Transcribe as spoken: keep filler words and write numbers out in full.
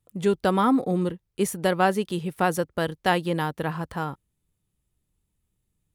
جو تمام عمر اس دروازے کی حفاظت پر تعینات رہا تھا ۔